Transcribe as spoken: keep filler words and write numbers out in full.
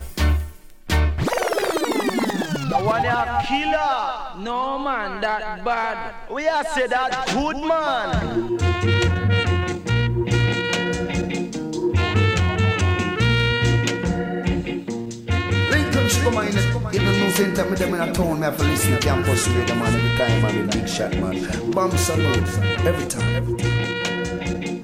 The one a killer. No man, that bad. We are say that good man. Come on, in the new center, me them in a town, me have to listen to campus radio, man, every time, man, big shot, man. Bam salute, every time, every time.